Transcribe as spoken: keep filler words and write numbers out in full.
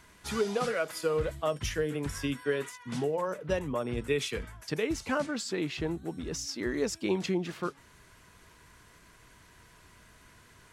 to another episode of Trading Secrets More Than Money Edition. Today's conversation will be a serious game changer for